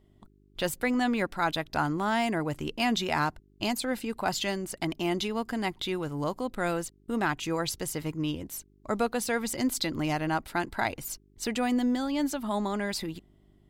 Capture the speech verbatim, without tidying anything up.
Just bring them your project online or with the Angie app, answer a few questions, and Angie will connect you with local pros who match your specific needs. Or book a service instantly at an upfront price. So join the millions of homeowners who